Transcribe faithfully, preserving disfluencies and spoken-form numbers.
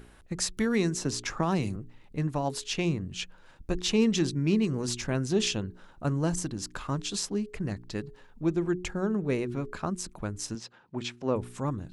Experience as trying involves change, but change is meaningless transition unless it is consciously connected with the return wave of consequences which flow from it.